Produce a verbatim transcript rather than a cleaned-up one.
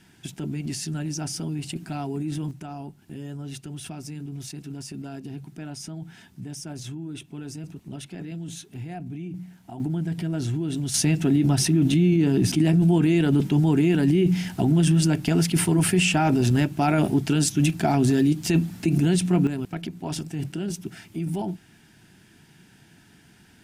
também de sinalização vertical, horizontal. É, nós estamos fazendo no centro da cidade a recuperação dessas ruas. Por exemplo, nós queremos reabrir algumas daquelas ruas no centro ali, Marcílio Dias, Guilherme Moreira, doutor Moreira ali, algumas ruas daquelas que foram fechadas, né, para o trânsito de carros. E ali tem, tem grandes problemas para que possa ter trânsito e voltar.